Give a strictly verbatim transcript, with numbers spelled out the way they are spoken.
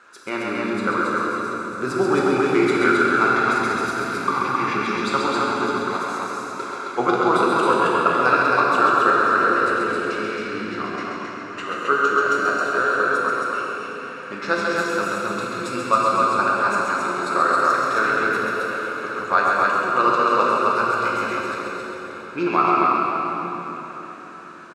And discovered visible wavelength phase pairs of contrasting systems and contributions from several samples of clouds. Over the course of this orbit, a planet clouds are observed for areas of change geometry, which are referred to as atmospheric flux. Interesting systems of T two C flux when the planet passes through the stars are secondary phases, which provide vital relative levels of density and altitude. Meanwhile,